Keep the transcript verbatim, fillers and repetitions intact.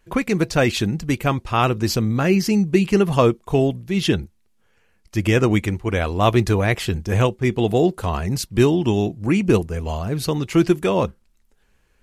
quick invitation to become part of this amazing beacon of hope called Vision. Together we can put our love into action to help people of all kinds build or rebuild their lives on the truth of God.